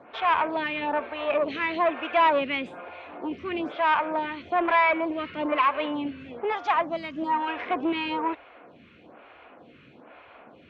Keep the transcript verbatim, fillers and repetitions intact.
إن شاء الله يا ربي هاي هاي البداية بس، ونكون إن شاء الله ثمرة للوطن العظيم، ونرجع لبلدنا والخدمة.